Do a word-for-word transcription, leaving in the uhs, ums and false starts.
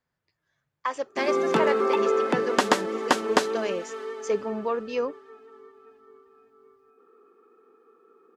Aceptar estas características dominantes del gusto es, según Bourdieu,